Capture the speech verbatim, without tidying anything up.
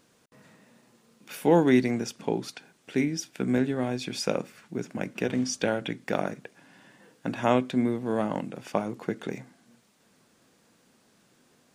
Before reading this post, please familiarize yourself with my Getting Started guide and how to move around a file quickly.